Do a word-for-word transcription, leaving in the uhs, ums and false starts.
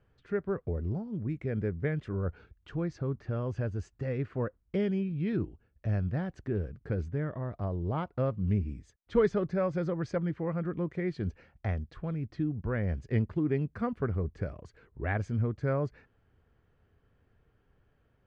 tripper or long weekend adventurer, Choice Hotels has a stay for any you. And that's good, because there are a lot of me's. Choice Hotels has over seventy-four hundred locations and twenty-two brands, including Comfort Hotels, Radisson Hotels,